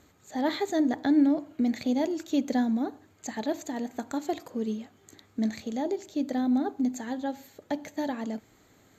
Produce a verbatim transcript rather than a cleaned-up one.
صراحة لأنه من خلال الكي دراما تعرفت على الثقافة الكورية. من خلال الكي دراما بنتعرف أكثر على